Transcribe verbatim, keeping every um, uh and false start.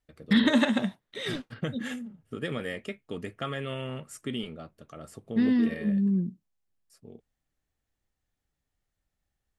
だけど、そうでもね、結構デカめのスクリーンがあったから、そこをう見て、ん。そう、